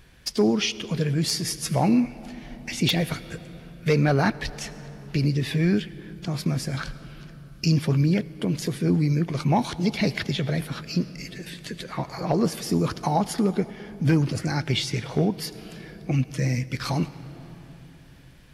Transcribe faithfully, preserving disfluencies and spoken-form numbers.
Wissensdurst oder ein Wissenszwang. Es ist einfach, wenn man lebt, bin ich dafür, dass man sich informiert und so viel wie möglich macht. Nicht hektisch, aber einfach in, alles versucht anzuschauen, weil das Leben ist sehr kurz und äh, bekannt